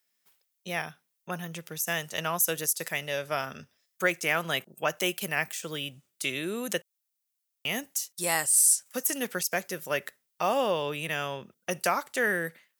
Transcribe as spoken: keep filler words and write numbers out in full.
Yeah, one hundred percent. And also just to kind of um, break down like what they can actually do that they can't Yes. puts into perspective like, oh, you know, a doctor